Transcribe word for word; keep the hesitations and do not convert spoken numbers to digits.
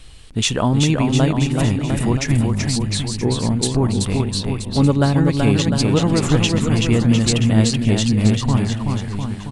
They should only be lightly fed before training lessons or on sporting days. On the latter occasions, a little refreshment may be administered as occasion may require.